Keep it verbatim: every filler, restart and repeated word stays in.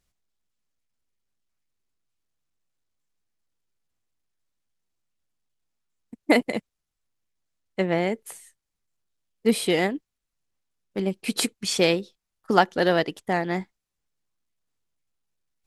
Evet. Düşün. Böyle küçük bir şey. Kulakları var iki tane.